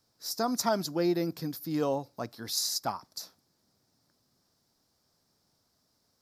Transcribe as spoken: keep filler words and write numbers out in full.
Sometimes waiting can feel like you're stopped.